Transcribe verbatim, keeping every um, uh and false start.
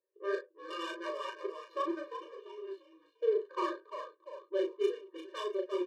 Like they, they tell that they